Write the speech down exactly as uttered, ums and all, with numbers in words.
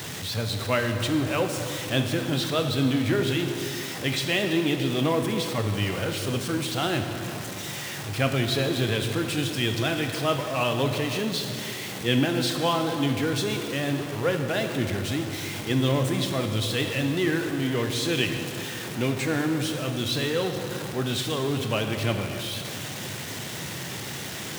has acquired two health and fitness clubs in New Jersey, expanding into the northeast part of the U S for the first time. The company says it has purchased the Atlantic Club uh, locations in Manasquan, New Jersey, and Red Bank, New Jersey, in the northeast part of the state and near New York City. No terms of the sale were disclosed by the companies.